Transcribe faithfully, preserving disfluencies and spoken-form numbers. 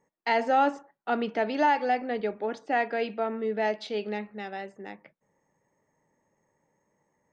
Ez az, amit a világ legnagyobb országaiban műveltségnek neveznek.